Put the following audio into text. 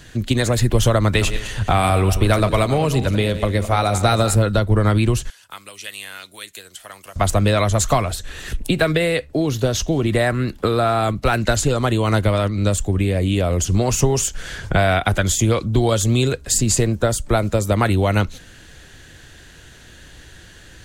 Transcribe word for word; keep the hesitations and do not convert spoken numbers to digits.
Quina és la situació ara mateix a l'Hospital de Palamós i també pel que fa a les dades de coronavirus amb l'Eugènia Güell, que ens farà un repàs també de les escoles. I també us descobrirem la plantació de marihuana que van descobrir ahir els Mossos. Eh, atenció, dues mil sis-centes plantes de marihuana